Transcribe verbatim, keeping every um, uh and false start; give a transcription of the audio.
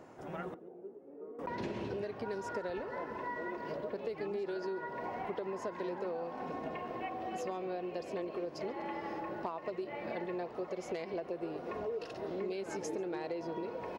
అందరికీ నమస్కారాలు. ప్రత్యేకంగా ఈరోజు కుటుంబ సభ్యులతో స్వామివారిని దర్శనానికి కూడా వచ్చినాం. పాపది అంటే నా కూతురు స్నేహలతది మే సిక్స్త్న మ్యారేజ్ ఉంది.